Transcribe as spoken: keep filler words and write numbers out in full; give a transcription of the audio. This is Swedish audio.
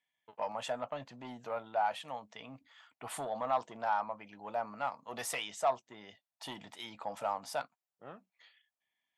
Om man känner att man inte bidrar eller lär sig någonting, då får man alltid när man vill gå och lämna. Och det sägs alltid tydligt i konferensen. Mm.